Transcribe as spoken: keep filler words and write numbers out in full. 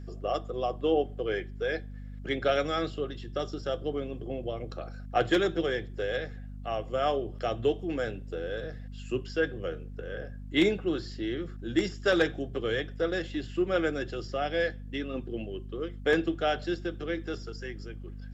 dat la două proiecte prin care noi am solicitat să se aprobe în drumul bancar. Acele proiecte aveau ca documente subsecvente, inclusiv listele cu proiectele și sumele necesare din împrumuturi pentru ca aceste proiecte să se execute.